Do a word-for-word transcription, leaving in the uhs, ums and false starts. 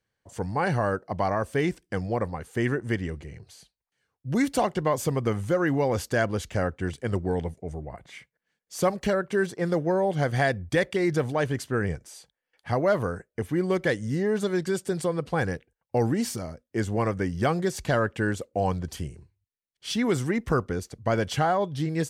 from my heart about our faith and one of my favorite video games. We've talked about some of the very well-established characters in the world of Overwatch. Some characters in the world have had decades of life experience. However, if we look at years of existence on the planet, Orisa is one of the youngest characters on the team. She was repurposed by the Child Genius